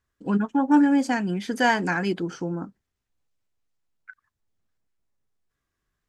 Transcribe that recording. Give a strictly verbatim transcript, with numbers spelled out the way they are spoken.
我能方方便问一下您是在哪里读书吗？